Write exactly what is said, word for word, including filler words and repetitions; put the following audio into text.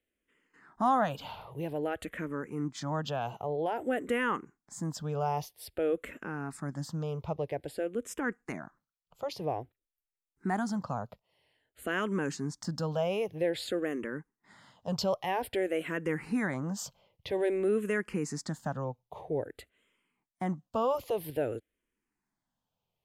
All right, we have a lot to cover in Georgia. A lot went down since we last spoke uh, for this main public episode. Let's start there. First of all, Meadows and Clark filed motions to delay their surrender until after they had their hearings to remove their cases to federal court. And both of those